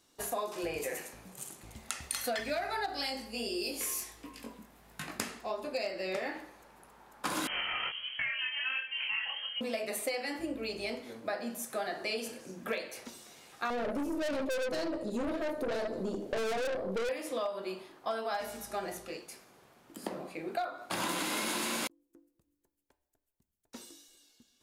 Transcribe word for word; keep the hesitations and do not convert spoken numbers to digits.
Salt later. So you're gonna blend these all together. Be like the seventh ingredient, but it's gonna taste great. Uh, this is very important. You have to add the oil very slowly, otherwise it's gonna split. So here we go.